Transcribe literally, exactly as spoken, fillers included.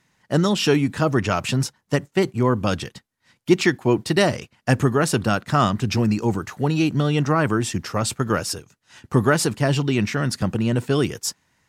And they'll show you coverage options that fit your budget. Get your quote today at Progressive dot com to join the over twenty-eight million drivers who trust Progressive. Progressive Casualty Insurance Company and Affiliates.